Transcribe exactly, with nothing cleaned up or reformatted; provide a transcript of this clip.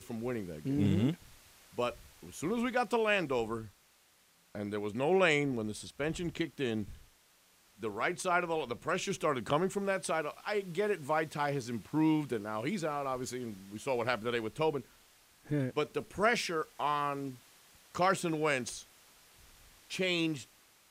from winning that game. Mm-hmm. But as soon as we got to Landover, and there was no lane when the suspension kicked in, the right side of the the pressure started coming from that side. I get it, Vaitai has improved, and now he's out, obviously, and we saw what happened today with Tobin. But the pressure on Carson Wentz changed